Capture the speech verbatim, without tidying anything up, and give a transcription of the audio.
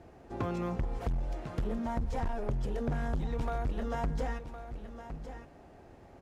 Oh no. Kilimanjaro, Kilimanjaro, Kilimanjaro, Kilimanjaro.